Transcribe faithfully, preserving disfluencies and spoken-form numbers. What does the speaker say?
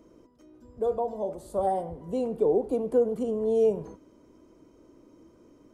Đôi bông hột xoàn, viên chủ kim cương thiên nhiên.